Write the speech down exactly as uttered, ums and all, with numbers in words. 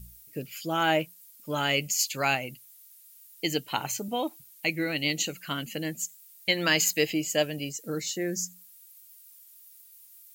could fly, glide, stride. Is it possible? I grew an inch of confidence in my spiffy seventies Earth shoes.